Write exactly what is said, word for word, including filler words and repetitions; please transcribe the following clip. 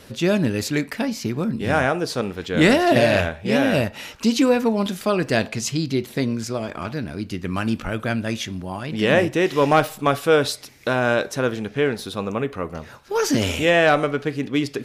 journalist Luke Casey, weren't you? Yeah, I am the son of a journalist. Yeah, yeah. yeah. yeah. Did you ever want to follow Dad? Because he did things like, I don't know, he did the Money programme nationwide. Yeah, he? he did. Well, my my first uh, television appearance was on the Money programme. Was it? Yeah, I remember picking. We used to